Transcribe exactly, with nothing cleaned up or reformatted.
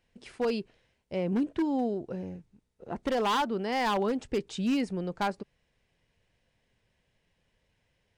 que foi é, muito é, atrelado, né, ao antipetismo, no caso do